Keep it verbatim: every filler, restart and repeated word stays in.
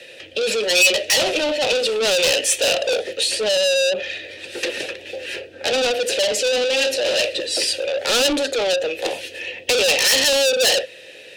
Easy read. I don't know if that means romance, though, so I don't know if it's fantasy romance or, like, just whatever. I'm just gonna let them fall. Anyway, I have